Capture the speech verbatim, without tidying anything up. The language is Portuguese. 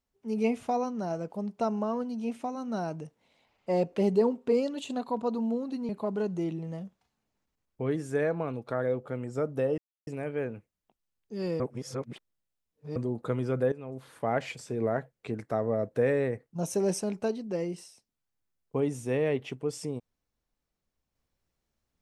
ninguém fala nada. Quando tá mal, ninguém fala nada. É, perder um pênalti na Copa do Mundo e ninguém cobra dele, né? Pois é, mano, o cara é o camisa dez, né, velho? É, Isso, quando o camisa dez não, o faixa, sei lá, que ele tava até. na seleção ele tá de dez. Pois é, aí tipo assim,